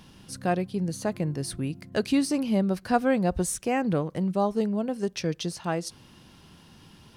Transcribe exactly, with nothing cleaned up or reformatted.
Skarekin the Second this week, accusing him of covering up a scandal involving one of the church's highest